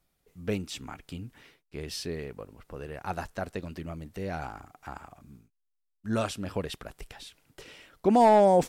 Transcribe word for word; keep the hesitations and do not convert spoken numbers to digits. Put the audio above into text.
benchmarking, que es eh, bueno, pues poder adaptarte continuamente a, a las mejores prácticas. ¿Cómo